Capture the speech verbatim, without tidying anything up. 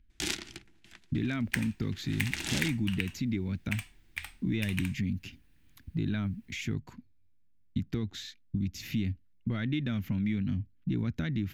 The lamb come talk say, why you go dirty the water wey I dey drink? The lamb shock. He talks with fear. But I dey down from you now. The water dey